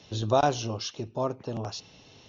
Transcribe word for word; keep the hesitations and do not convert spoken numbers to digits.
Els vasos que porten la cera